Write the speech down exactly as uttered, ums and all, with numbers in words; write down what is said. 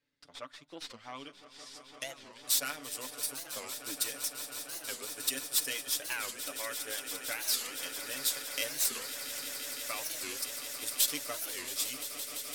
transactiekosten houden. En samen zorgt dat we een groot budget. En we het budget besteden ze aan met de hardware en de locatie en de mensen en zodat het bepaald gedeelte is beschikbaar voor energie.